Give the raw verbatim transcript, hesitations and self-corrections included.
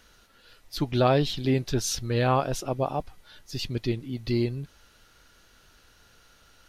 Zugleich lehnte Smer es aber ab, sich mit den Ideen